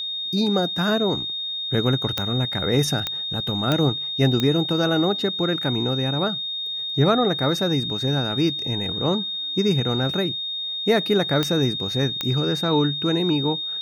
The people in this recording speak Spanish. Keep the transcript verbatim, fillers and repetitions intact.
y mataron. Luego le cortaron la cabeza, la tomaron y anduvieron toda la noche por el camino de Arabá. Llevaron la cabeza de Isboset a David en Hebrón y dijeron al rey: He aquí la cabeza de Isboset, hijo de Saúl, tu enemigo,